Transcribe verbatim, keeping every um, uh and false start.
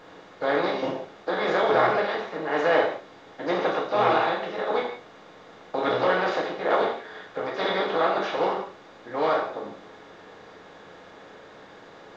فاهمني؟ ده بيزود عندك حته الانعزال، ان انت بتطلع على حاجات كتير قوي وبتقارن نفسك كتير قوي، فبالتالي بيدخل عندك شعور اللي هو طب